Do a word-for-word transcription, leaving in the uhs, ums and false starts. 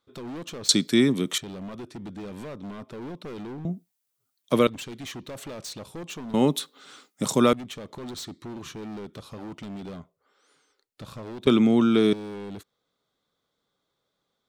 טעויות שעשיתי, וכשלמדתי בדיעבד מה הטעויות האלו, אבל כשהייתי שותף להצלחות שונות, אני יכול להגיד שהכל זה סיפור של תחרות למידה. תחרות אל מול